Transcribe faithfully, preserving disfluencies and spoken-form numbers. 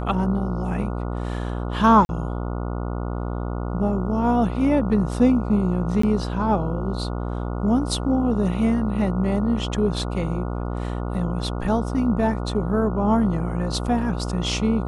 on the like. How? But while he had been thinking of these howls, once more the hen had managed to escape and was pelting back to her barnyard as fast as she